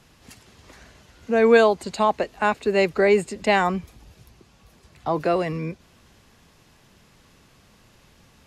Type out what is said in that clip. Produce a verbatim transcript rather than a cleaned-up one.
But I will, to top it, after they've grazed it down, I'll go and